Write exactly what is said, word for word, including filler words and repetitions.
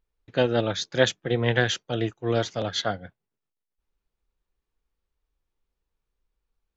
de les tres primeres pel·lícules de la saga.